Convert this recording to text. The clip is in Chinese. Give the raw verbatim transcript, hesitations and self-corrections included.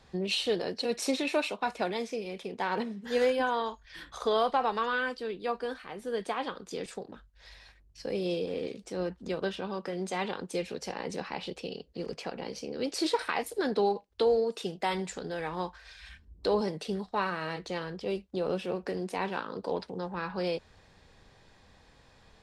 嗯，是的，就其实说实话，挑战性也挺大的，因为要和爸爸妈妈就要跟孩子的家长接触嘛，所以就有的时候跟家长接触起来就还是挺有挑战性的。因为其实孩子们都都挺单纯的，然后都很听话啊，这样就有的时候跟家长沟通的话会。